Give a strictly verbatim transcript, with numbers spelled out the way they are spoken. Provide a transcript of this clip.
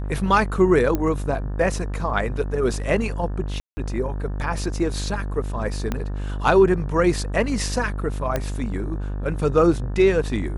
If my career were of that better kind that there was any opportunity or capacity of sacrifice in it, I would embrace any sacrifice for you and for those dear to you.